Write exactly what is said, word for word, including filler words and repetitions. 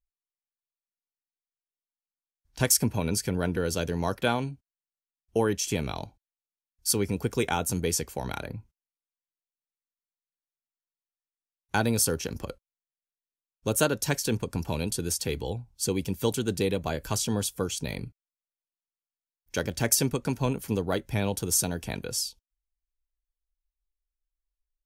Text components can render as either Markdown or H T M L, so we can quickly add some basic formatting. Adding a search input. Let's add a text input component to this table so we can filter the data by a customer's first name. Drag a text input component from the right panel to the center canvas.